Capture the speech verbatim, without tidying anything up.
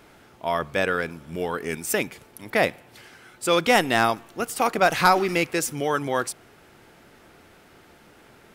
are better and more in sync. Okay, so again now, let's talk about how we make this more and more expensive.